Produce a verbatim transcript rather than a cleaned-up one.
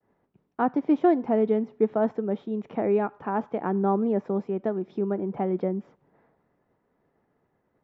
Artificial intelligence refers to machines carrying out tasks that are normally associated with human intelligence